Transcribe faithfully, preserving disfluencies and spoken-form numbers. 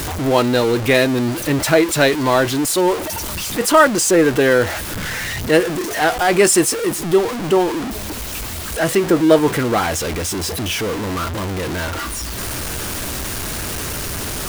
one nil again in, in tight, tight margins. So it's hard to say that they're... I guess it's... it's don't... don't I think the level can rise, I guess, is in short what I'm getting at.